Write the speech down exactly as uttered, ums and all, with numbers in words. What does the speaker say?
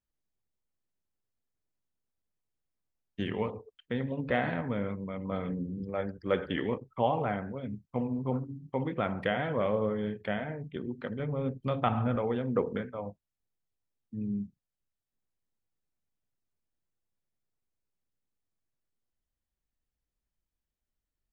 Chịu á. Cái món cá mà mà mà là là chịu á, khó làm quá. Không không không biết làm cá, và ơi cá kiểu cảm giác nó nó tanh, nó đâu có dám đụng đến đâu. Ừ.